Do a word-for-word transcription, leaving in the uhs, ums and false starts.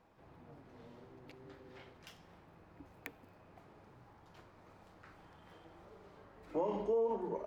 وقرآن